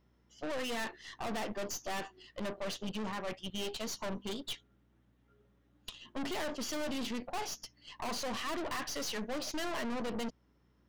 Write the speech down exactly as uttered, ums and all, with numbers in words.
for you, all that good stuff. And of course, we do have our D V H S homepage. Okay, our facilities request. Also, how to access your voicemail. I know there have been